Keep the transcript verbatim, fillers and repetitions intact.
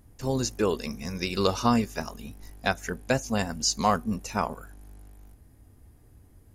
Tallest building in the Lehigh Valley after Bethlehem's Martin Tower.